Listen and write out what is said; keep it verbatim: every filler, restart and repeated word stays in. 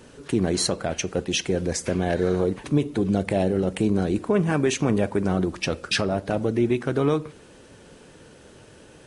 Kínai szakácsokat is kérdeztem erről, hogy mit tudnak erről a kínai konyhába, és mondják, hogy náluk csak salátába dívik a dolog.